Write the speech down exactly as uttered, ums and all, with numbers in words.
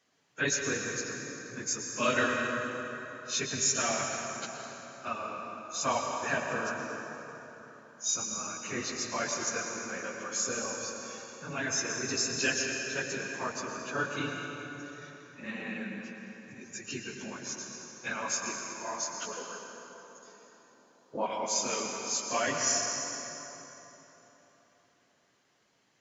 Basically, it's a mix of butter, chicken stock, uh, salt, pepper, some uh, Cajun spices that we made up ourselves. And like I said, we just injected, injected parts of the turkey and to keep it moist and also give it awesome flavor. We'll also spice